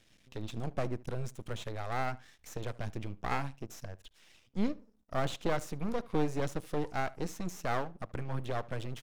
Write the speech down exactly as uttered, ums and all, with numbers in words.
que a gente não pegue trânsito para chegar lá, que seja perto de um parque, etcétera. E eu acho que a segunda coisa, e essa foi a essencial, a primordial para a gente